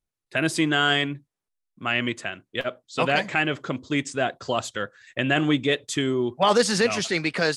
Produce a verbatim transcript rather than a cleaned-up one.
Tennessee nine, Miami ten. Yep. So okay. that kind of completes that cluster. And then we get to. Well, this is interesting oh. because